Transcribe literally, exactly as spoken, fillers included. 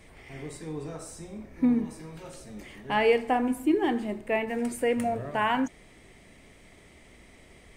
Aí você usa assim ou hum. você usa assim, entendeu? Aí ele tá me ensinando, gente, que eu ainda não sei montar.